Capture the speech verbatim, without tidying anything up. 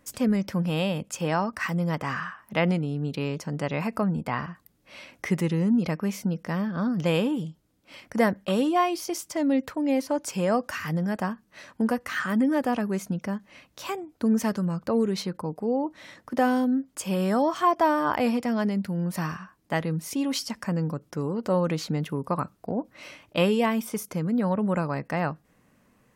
시스템을 통해 제어 가능하다라는 의미를 전달을 할 겁니다. 그들은 이라고 했으니까 어, they. 그 다음 에이아이 시스템을 통해서 제어 가능하다. 뭔가 가능하다라고 했으니까 can 동사도 막 떠오르실 거고 그 다음 제어하다에 해당하는 동사 나름 C로 시작하는 것도 떠오르시면 좋을 것 같고 에이아이 시스템은 영어로 뭐라고 할까요?